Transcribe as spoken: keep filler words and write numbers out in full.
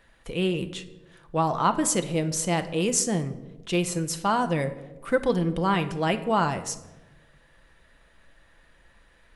the age, while opposite him sat Aeson, Jason's father, crippled and blind likewise.